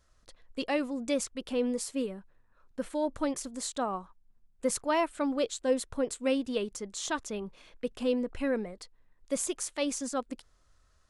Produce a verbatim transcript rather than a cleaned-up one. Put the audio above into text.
The oval disc became the sphere, the four points of the star. The square from which those points radiated, shutting, became the pyramid, the six faces of the